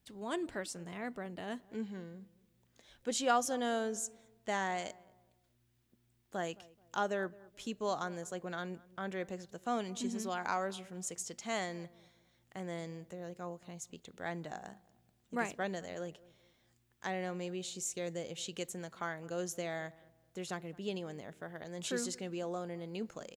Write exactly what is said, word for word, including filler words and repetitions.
one person there, Brenda. Mm-hmm. But she also knows that, like, other people on this, like, when An- Andrea picks up the phone and she mm-hmm. says, well, our hours are from six to ten, and then they're like, oh, well, can I speak to Brenda? Like, right. Is Brenda there? Like, I don't know, maybe she's scared that if she gets in the car and goes there, there's not going to be anyone there for her, and then True. She's just going to be alone in a new place.